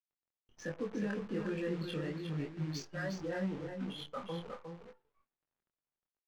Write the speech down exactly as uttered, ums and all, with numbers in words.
Sa popularité rejaillit sur la liste des plus stars, gagne et plus. Par contre, par contre,